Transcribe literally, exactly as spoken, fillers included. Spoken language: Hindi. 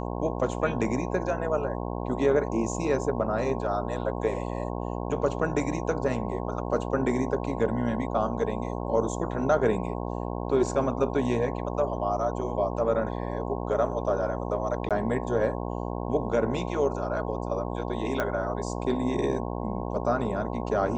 वो पचपन डिग्री तक जाने वाला है, क्योंकि अगर एसी ऐसे बनाए जाने लग गए हैं जो पचपन डिग्री तक जाएंगे, मतलब पचपन डिग्री तक की गर्मी में भी काम करेंगे और उसको ठंडा करेंगे, तो इसका मतलब तो ये है कि मतलब हमारा जो वातावरण है वो गर्म होता जा रहा है, मतलब हमारा क्लाइमेट जो है वो गर्मी की ओर जा रहा है बहुत ज्यादा। मुझे तो यही लग रहा है, और इसके लिए पता नहीं यार कि क्या ही